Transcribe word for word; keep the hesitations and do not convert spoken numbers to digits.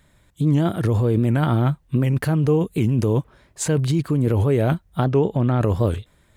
ᱤᱧᱟᱹᱜ ᱨᱚᱦᱚᱭ ᱢᱮᱱᱟᱜᱼᱟ, ᱢᱮᱱᱠᱷᱟᱱ ᱫᱚ ᱤᱧ ᱫᱚ ᱥᱚᱵᱽᱡᱤ ᱠᱚᱧ ᱨᱚᱦᱚᱭᱟ᱾ ᱟᱫᱚ ᱚᱱᱟ ᱨᱚᱦᱚᱭ